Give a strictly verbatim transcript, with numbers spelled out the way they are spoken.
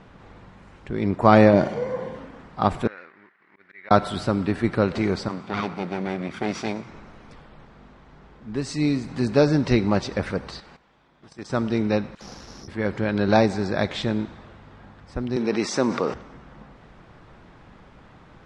to inquire after with regards to some difficulty or some plight that they may be facing. This is this doesn't take much effort. This is something that, if you have to analyze this action, something that is simple.